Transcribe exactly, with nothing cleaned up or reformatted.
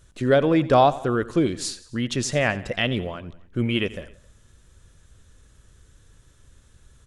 Too readily doth the recluse reach his hand to anyone who meeteth him.